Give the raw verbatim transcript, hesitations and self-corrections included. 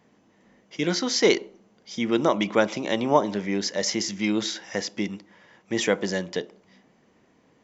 he also said he will not be granting any more interviews as his views has been misrepresented